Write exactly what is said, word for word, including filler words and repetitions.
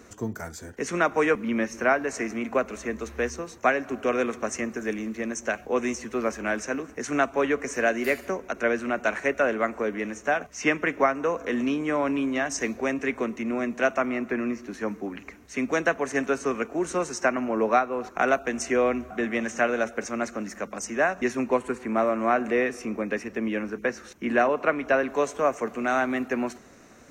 con cáncer. Es un apoyo bimestral de seis mil cuatrocientos pesos para el tutor de los pacientes del I M S S Bienestar o de Instituto Nacional de Salud. Es un apoyo que será directo a través de una tarjeta del Banco del Bienestar, siempre y cuando el niño o niña se encuentre y continúe en tratamiento en una institución pública. cincuenta por ciento de estos recursos están homologados a la pensión del bienestar de las personas con discapacidad y es un costo estimado anual de cincuenta y siete millones de pesos. Y la otra mitad del costo, afortunadamente, hemos